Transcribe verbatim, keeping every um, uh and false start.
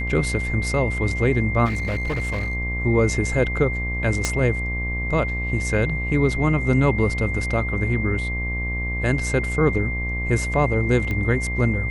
Joseph himself was laid in bonds by Potiphar, who was his head cook, as a slave. But, he said, he was one of the noblest of the stock of the Hebrews. And said further, his father lived in great splendor.